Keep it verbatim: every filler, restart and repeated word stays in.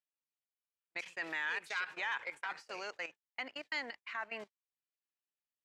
mix and match. Exactly. Yeah, exactly. Absolutely. And even having